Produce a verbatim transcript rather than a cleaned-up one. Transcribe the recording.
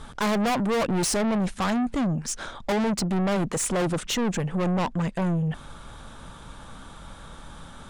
I have not brought you so many fine things, only to be made the slave of children who are not my own.